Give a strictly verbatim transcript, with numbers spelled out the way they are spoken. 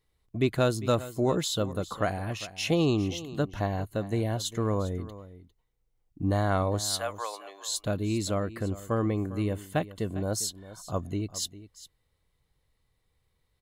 because the force of the crash changed the path of the asteroid. Now, several new studies are confirming the effectiveness of the experiment.